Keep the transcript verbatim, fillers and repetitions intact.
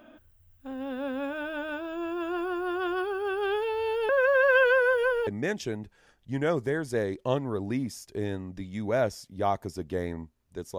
I mentioned, you know, there's a unreleased in the U S Yakuza game that's like